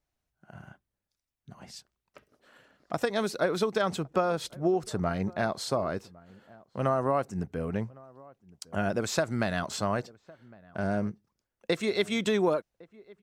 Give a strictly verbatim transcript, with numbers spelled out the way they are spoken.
Uh, nice. I think it was it was all down to a burst water main outside when I arrived in the building. Uh, there were seven men outside. Um, if you if you do work